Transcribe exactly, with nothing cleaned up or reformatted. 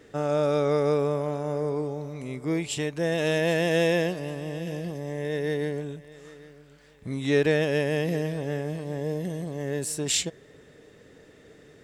Guicedel Yeres